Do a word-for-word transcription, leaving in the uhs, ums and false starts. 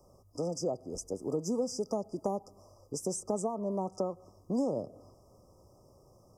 To znaczy, jak jesteś? Urodziłeś się tak i tak? Jesteś skazany na to? Nie.